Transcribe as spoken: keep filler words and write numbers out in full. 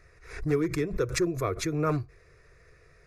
Nhiều ý kiến tập trung vào chương năm.